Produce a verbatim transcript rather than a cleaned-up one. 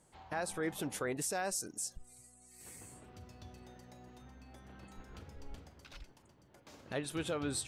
has raped some trained assassins. I just wish I was